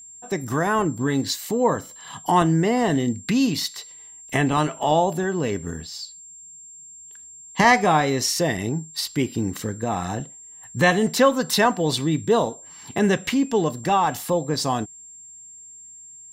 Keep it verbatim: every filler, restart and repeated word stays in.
the ground brings forth, on man and beast, and on all their labors. Haggai is saying, speaking for God, that until the temple's rebuilt and the people of God focus on